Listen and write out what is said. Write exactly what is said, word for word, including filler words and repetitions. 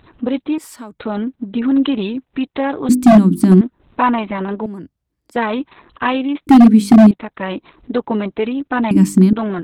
British सावथुन दिहुनगिरि पीटार उस्टिन'वजों बानायजानांगौमोन, जाय आइरिश टेलिभिजननि थाखाय डकुमेन्टारि बानायगासिनो दंमोन।